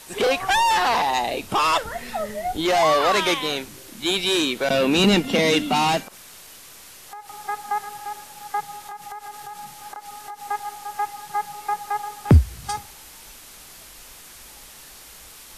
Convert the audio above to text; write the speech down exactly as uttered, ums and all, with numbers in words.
Hey, Craig! Pop! Yo, what a good game. G G, bro. Me and him carried five.